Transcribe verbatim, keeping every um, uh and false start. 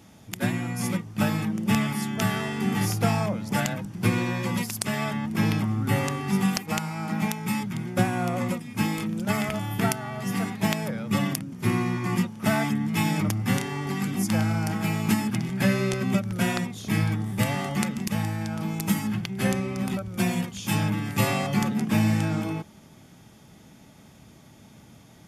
Dance the planets round the stars that really spent who loves to fly. Ballerina flies to heaven through the crack in a broken sky. Paper mansion falling down. Paper mansion falling down.